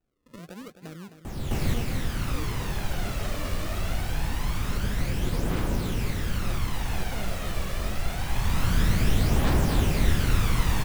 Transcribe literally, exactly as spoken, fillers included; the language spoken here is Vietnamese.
Tính dịch bệnh.